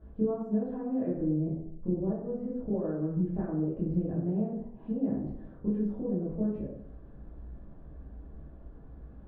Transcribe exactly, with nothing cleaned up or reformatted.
He lost no time in opening it, but what was his horror when he found that it contained a man's hand, which was holding a portrait.